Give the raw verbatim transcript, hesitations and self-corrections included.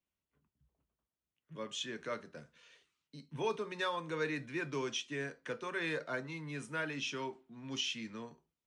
Вообще, как это? И вот у меня, он говорит, две дочки, которые, они не знали еще мужчину.